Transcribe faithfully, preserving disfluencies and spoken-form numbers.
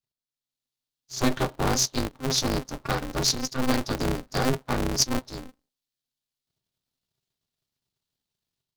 Fue capaz incluso de tocar dos instrumentos de metal al mismo tiempo.